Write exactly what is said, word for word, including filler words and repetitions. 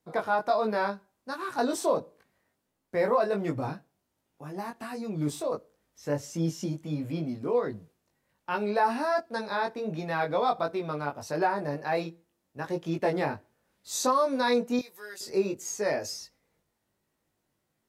Pagkakataon na nakakalusot. Pero alam nyo ba, wala tayong lusot sa C C T V ni Lord. Ang lahat ng ating ginagawa, pati mga kasalanan, ay nakikita niya. Psalm ninety verse eight says,